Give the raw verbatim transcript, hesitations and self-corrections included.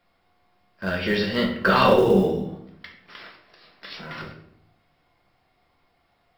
Uh, here's a hint. Go!